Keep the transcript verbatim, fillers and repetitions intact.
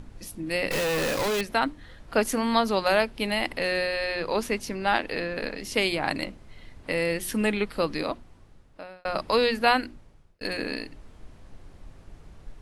Şimdi e, o yüzden kaçınılmaz olarak yine e, o seçimler e, şey yani e, sınırlı kalıyor. E, o yüzden e,